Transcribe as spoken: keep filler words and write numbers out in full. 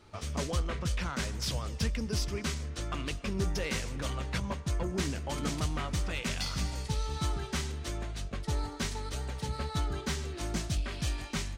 I'm one of a kind, so I'm taking the street, I'm making the day, I'm gonna come up a winner on the Mama Affair.